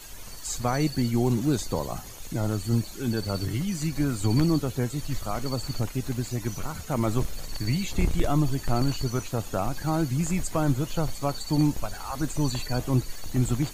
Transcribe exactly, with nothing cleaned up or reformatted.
Zwei Billionen U S-Dollar. Ja, das sind in der Tat riesige Summen und da stellt sich die Frage, was die Pakete bisher gebracht haben. Also wie steht die amerikanische Wirtschaft da, Karl? Wie sieht es beim Wirtschaftswachstum, bei der Arbeitslosigkeit und dem so wichtigen